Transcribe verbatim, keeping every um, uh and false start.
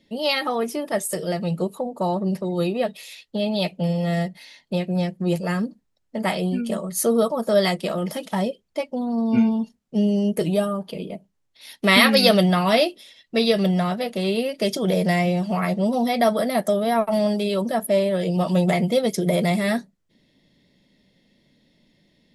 nghe thôi chứ thật sự là mình cũng không có hứng thú với việc nghe nhạc à, nhạc nhạc Việt lắm. Nên Ừ. tại kiểu xu hướng của tôi là kiểu thích ấy, thích Ừ. ừm, ừm, tự do kiểu vậy. Ừ. Mà bây giờ mình nói bây giờ mình nói về cái cái chủ đề này hoài cũng không hết đâu, bữa nào tôi với ông đi uống cà phê rồi bọn mình bàn tiếp về chủ đề này ha.